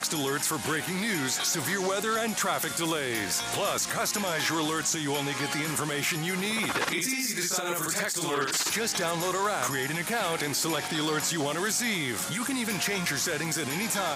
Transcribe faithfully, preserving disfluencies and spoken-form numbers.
Alerts for breaking news, severe weather, and traffic delays. Plus, customize your alerts so you only get the information you need. It's easy to sign up for text alerts. Just download our app, create an account, and select the alerts you want to receive. You can even change your settings at any time.